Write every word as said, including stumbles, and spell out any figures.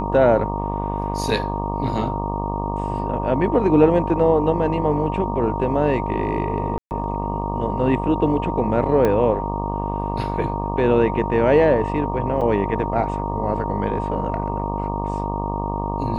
estar. Sí, ajá. A, a mí particularmente no, no me anima mucho por el tema de que no, no disfruto mucho comer roedor. Pe- pero de que te vaya a decir, pues no, oye, ¿qué te pasa? ¿Cómo vas a comer eso? Ah, no, jamás.